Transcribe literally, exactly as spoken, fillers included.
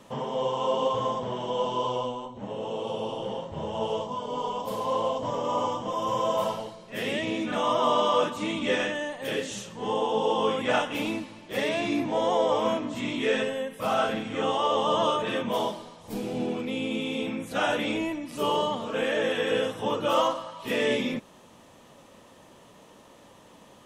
ای ناجی عشق و یقین، ای منجی فریاد ما، خونین ترین زهر خدا کی